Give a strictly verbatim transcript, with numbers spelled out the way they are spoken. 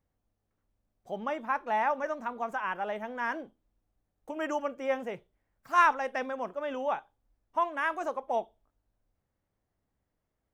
ผมไม่พักแล้วไม่ต้องทำความสะอาดอะไรทั้งนั้นคุณไปดูบนเตียงสิคราบอะไรเต็มไปหมดก็ไม่รู้อ่ะห้องน้ำก็สกปรก